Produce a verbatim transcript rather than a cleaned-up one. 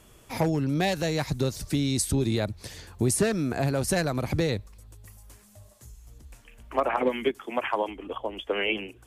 حول ماذا يحدث في سوريا. وسام أهلا وسهلا، مرحبا. مرحبا بك ومرحبا بالإخوة المستمعين.